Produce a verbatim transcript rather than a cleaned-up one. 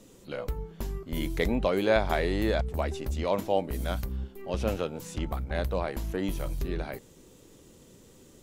量，而警隊咧喺維持治安方面咧，我相信市民咧都係非常之係